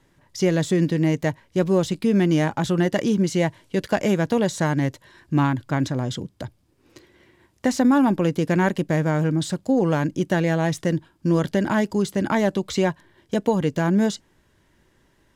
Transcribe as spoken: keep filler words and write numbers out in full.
Siellä syntyneitä ja vuosikymmeniä asuneita ihmisiä, jotka eivät ole saaneet maan kansalaisuutta. Tässä maailmanpolitiikan arkipäiväohjelmassa kuullaan italialaisten nuorten aikuisten ajatuksia ja pohditaan myös